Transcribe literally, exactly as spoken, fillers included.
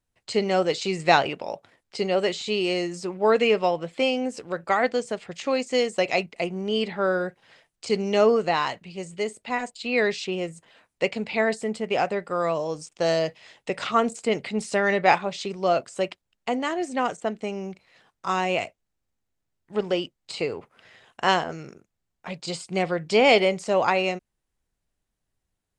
to know that she's valuable, to know that she is worthy of all the things, regardless of her choices. Like I, I need her to know that, because this past year she has the comparison to the other girls, the the constant concern about how she looks, like, and that is not something I relate to. Um, I just never did. And so I am